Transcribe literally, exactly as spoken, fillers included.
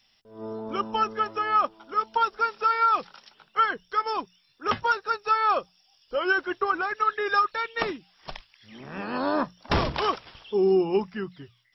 Lepaskan saya! Lepaskan saya! Eh, kamu! Lepaskan saya! Saya ketua Lainun di lautan ni! Oh, okey, okey.